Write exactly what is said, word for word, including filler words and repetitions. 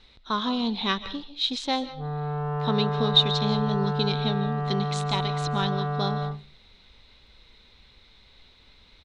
"I unhappy?" she said, coming closer to him and looking at him with an ecstatic smile of love.